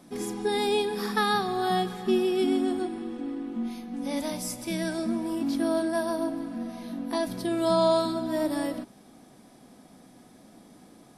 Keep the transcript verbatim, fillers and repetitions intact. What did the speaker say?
Explain how I feel, that I still need your love after all that I've